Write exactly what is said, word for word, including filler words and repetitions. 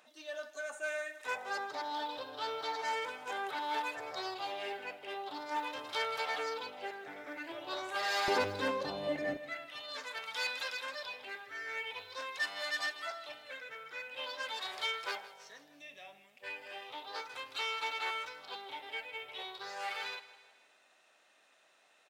Dígalo otra vez.